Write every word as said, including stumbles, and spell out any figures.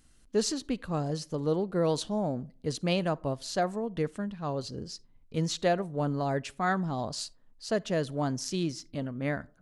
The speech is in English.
This is because the little girl's home is made up of several different houses instead of one large farmhouse, such as one sees in America.